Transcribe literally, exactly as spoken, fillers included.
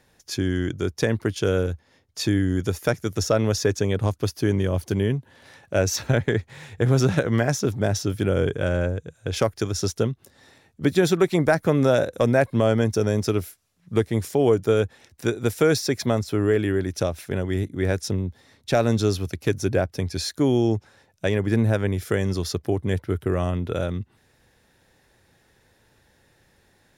to the temperature, to the fact that the sun was setting at half past two in the afternoon. Uh, so it was a massive, massive, you know, uh, a shock to the system. But, you know, so looking back on the on that moment and then sort of looking forward, the, the, the first six months were really, really tough. You know, we, we had some challenges with the kids adapting to school. Uh, you know, we didn't have any friends or support network around. Um,